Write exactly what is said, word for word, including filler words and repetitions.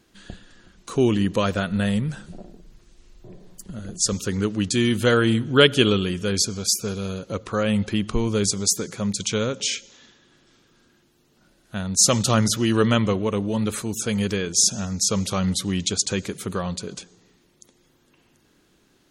call you by that name. Uh, it's something that we do very regularly, those of us that are, are praying people, those of us that come to church. And sometimes we remember what a wonderful thing it is, and sometimes we just take it for granted.